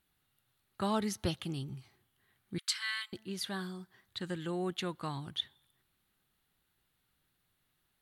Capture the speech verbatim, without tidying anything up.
God is beckoning. Return, Israel, to the Lord your God.